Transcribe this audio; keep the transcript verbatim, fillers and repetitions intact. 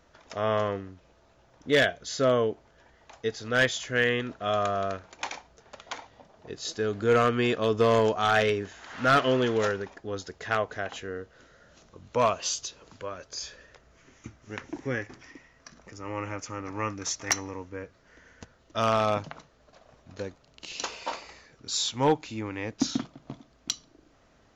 Um, yeah, so it's a nice train. Uh, it's still good on me, although I've not only were the, was the Cowcatcher a bust, but real quick, because I want to have time to run this thing a little bit. Uh, the the smoke unit